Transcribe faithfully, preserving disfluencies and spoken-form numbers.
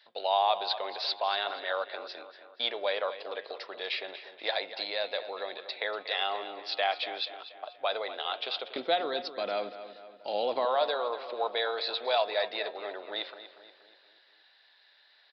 blob is going to spy on Americans and eat away at our political tradition. The idea that we're going to tear down statues, by the way, not just of Confederates, but of all of our other forebears as well. The idea that we're going to re